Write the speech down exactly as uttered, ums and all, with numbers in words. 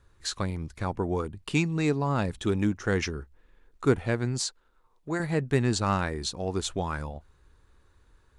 exclaimed Cowperwood, keenly alive to a new treasure. Good heavens! Where had been his eyes all this while?